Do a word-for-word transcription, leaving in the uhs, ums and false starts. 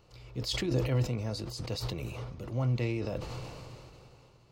It's true that everything has its destiny, but one day that